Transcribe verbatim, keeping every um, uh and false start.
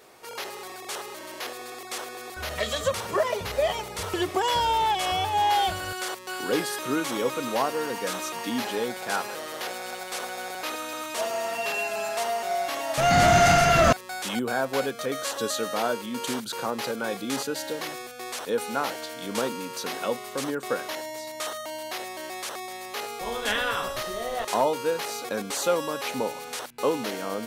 This is a prank, man! It's a prank! Race through the open water against D J Khaled. Do you have what it takes to survive YouTube's Content I D system? If not, you might need some help from your friends. All this and so much more, only on